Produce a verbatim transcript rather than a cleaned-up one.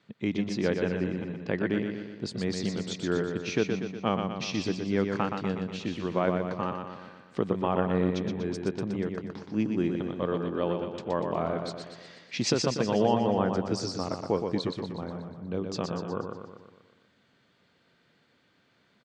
agency, identity, and integrity. This may seem obscure. It shouldn't. Um, she's a neo-Kantian. She's reviving Kant for the modern age in ways that to me are completely and utterly relevant to our lives. She says something along the lines of, this is not a quote, these are from my notes on her work.